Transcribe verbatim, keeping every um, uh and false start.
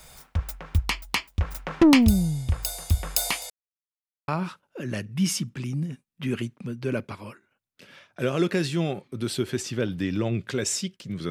Par la discipline du rythme de la parole. Alors, à l'occasion de ce festival des langues classiques qui nous